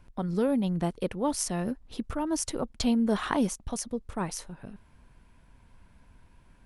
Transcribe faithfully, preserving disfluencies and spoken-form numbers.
On learning that it was so, he promised to obtain the highest possible price for her.